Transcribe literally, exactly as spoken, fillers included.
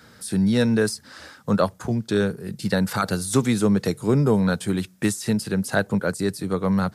Funktionierendes und auch Punkte, die dein Vater sowieso mit der Gründung natürlich bis hin zu dem Zeitpunkt, als ihr jetzt übernommen habt,